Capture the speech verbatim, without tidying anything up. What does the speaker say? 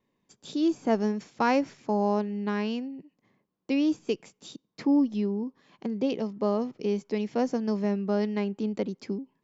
T seven five four nine three six two U and date of birth is twenty first of November nineteen thirty two